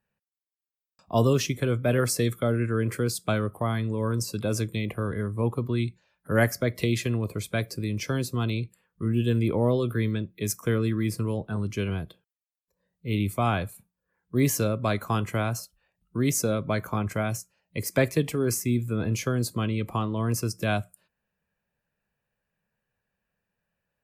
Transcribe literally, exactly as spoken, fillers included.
Although she could have better safeguarded her interests by requiring Lawrence to designate her irrevocably, her expectation with respect to the insurance money, rooted in the oral agreement, is clearly reasonable and legitimate. eighty-five. Risa, by contrast, Risa, by contrast, expected to receive the insurance money upon Lawrence's death